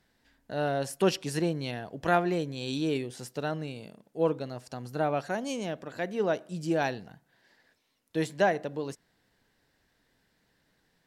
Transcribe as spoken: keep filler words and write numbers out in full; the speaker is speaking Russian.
э, с точки зрения управления ею со стороны органов там, здравоохранения проходила идеально. То есть, да, это было